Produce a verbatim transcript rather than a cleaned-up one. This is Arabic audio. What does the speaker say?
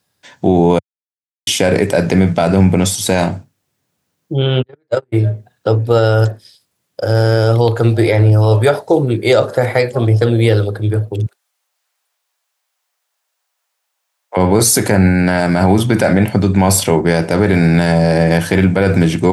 والشرق اتقدمت بعدهم بنص ساعة. مم، جامد أوي. طب آه آه، هو كان بي يعني هو بيحكم إيه أكتر حاجة كان بيهتم بيها لما كان بيحكم؟ هو بص كان مهووس بتأمين حدود مصر، وبيعتبر إن خير البلد مش جوه